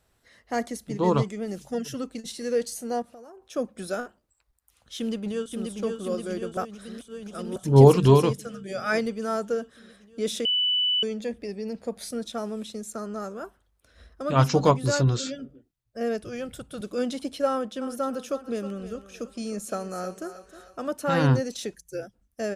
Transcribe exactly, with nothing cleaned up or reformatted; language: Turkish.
Herkes birbirine Doğru. güvenir. Komşuluk ilişkileri açısından falan çok güzel. Şimdi biliyorsunuz Şimdi çok zor böyle bu. Doğru doğru. Tanımıyor. Aynı binada yaşayıp oyuncak birbirinin kapısını çalmamış insanlar var. Ama Ya biz çok burada güzel bir haklısınız. uyum, evet uyum tutturduk. Önceki kiracımızdan da çok memnunduk. Çok iyi insanlardı. Ama Hmm. tayinleri çıktı. Evet.